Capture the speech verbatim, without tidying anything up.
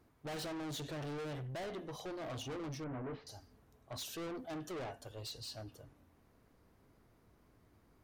Wij zijn onze carrière beide begonnen als jonge journalisten, als film- en theaterrecensenten.